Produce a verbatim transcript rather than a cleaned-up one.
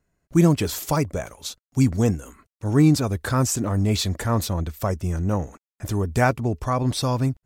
We don't just fight battles, we win them. Marines are the constant our nation counts on to fight the unknown. And through adaptable problem solving,